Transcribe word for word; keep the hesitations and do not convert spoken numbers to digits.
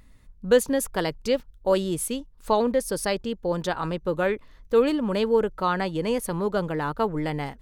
Business collective, YEC, founders society போன்ற அமைப்புகள் தொழில்முனைவோருக்கான இணைய சமூகங்களாக உள்ளன.